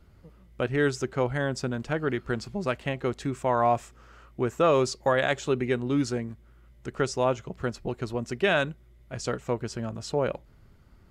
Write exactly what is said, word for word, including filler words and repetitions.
But here's the coherence and integrity principles. I can't go too far off with those, or I actually begin losing the Christological principle, because once again, I start focusing on the soil.